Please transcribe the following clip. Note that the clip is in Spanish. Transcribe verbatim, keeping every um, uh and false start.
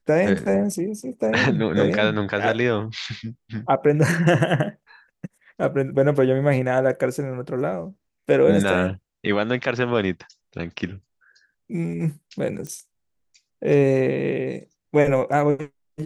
Está bien, está Eh, bien, sí, sí, está bien, nu- está nunca, bien. nunca ha A- salido. aprendo, aprendo- Bueno, pues yo me imaginaba la cárcel en otro lado. Pero bueno, está Nada. bien. Igual no hay cárcel bonita. Tranquilo. Mm, bueno, es- eh, bueno, ah, voy